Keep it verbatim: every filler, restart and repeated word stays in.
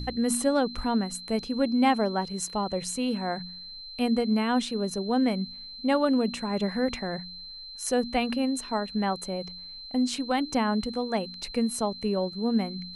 But Masilo promised that he would never let his father see her, and that now she was a woman, no one would try to hurt her. So Thakin's heart melted, and she went down to the lake to consult the old woman.